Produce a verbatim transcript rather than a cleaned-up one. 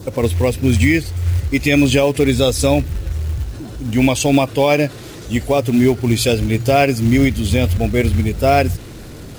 para os próximos dias e temos já autorização de uma somatória de quatro mil policiais militares, mil e duzentos bombeiros militares,